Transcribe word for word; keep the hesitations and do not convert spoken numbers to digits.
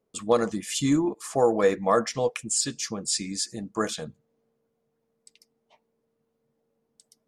was one of the few four-way marginal constituencies in Britain.